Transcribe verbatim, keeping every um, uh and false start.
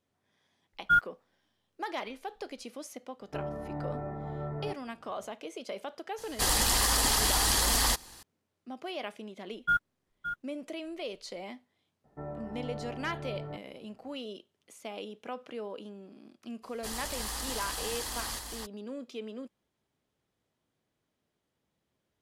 Ecco, magari il fatto che ci fosse poco traffico era una cosa che sì, ci hai fatto caso nel senso, ma poi era finita lì. Mentre invece nelle giornate eh, in cui sei proprio in, incolonnata in fila e passi minuti e minuti